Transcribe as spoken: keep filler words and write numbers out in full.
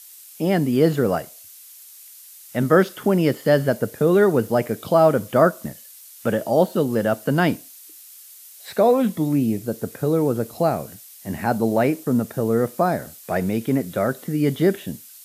and the Israelites. In verse twenty it says that the pillar was like a cloud of darkness, but it also lit up the night. Scholars believe that the pillar was a cloud and had the light from the pillar of fire by making it dark to the Egyptians,